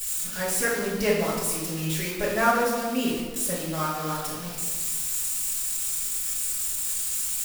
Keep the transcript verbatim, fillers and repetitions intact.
I certainly did want to see Dmitri, but now there's no need, said Ivan reluctantly.